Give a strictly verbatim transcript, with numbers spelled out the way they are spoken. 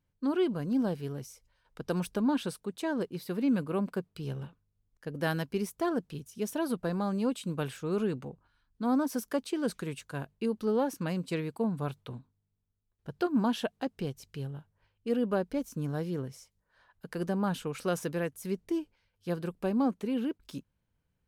Но рыба не ловилась, потому что Маша скучала и все время громко пела. Когда она перестала петь, я сразу поймал не очень большую рыбу, но она соскочила с крючка и уплыла с моим червяком во рту. Потом Маша опять пела, и рыба опять не ловилась. А когда Маша ушла собирать цветы, я вдруг поймал три рыбки